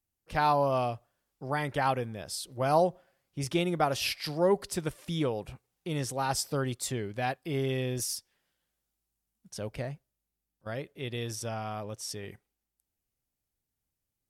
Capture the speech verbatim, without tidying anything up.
Morikawa rank out in this? Well, he's gaining about a stroke to the field in his last thirty-two. That is, it's okay, right? It is, uh, let's see.